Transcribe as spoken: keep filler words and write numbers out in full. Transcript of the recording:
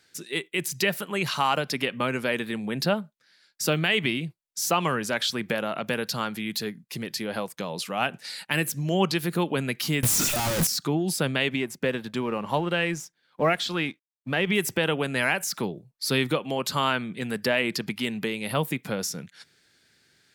It, it's definitely harder to get motivated in winter. So maybe summer is actually better, a better time for you to commit to your health goals, right? And it's more difficult when the kids are at school. So maybe it's better to do it on holidays, or actually maybe it's better when they're at school. So you've got more time in the day to begin being a healthy person.